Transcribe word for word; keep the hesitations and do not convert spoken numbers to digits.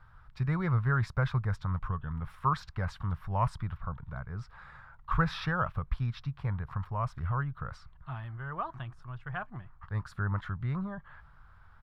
Today we have a very special guest on the program, the first guest from the philosophy department, that is, Chris Sheriff, a P H D candidate from philosophy. How are you, Chris? I am very well. Thanks so much for having me. Thanks very much for being here.